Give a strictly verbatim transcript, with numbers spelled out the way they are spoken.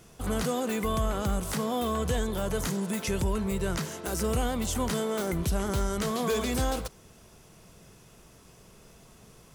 نداری با حرفات انقدر خوبی که قول میدم نذارم هیچ موقع من تنها. ببین هر